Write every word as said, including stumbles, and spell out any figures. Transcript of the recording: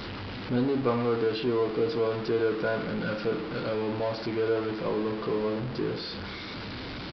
Many Bangladeshi workers volunteer their time and effort at our mosque together with our local volunteers.